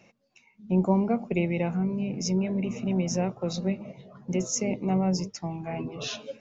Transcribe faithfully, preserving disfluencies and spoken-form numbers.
ni ngombwa kurebera hamwe zimwe muri filime zakozwe ndetse n'abazitunganyije